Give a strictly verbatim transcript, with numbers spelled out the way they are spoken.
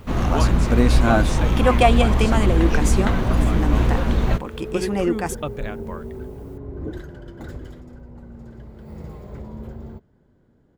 las empresas. Creo que ahí el tema de la educación es fundamental, porque es una educación.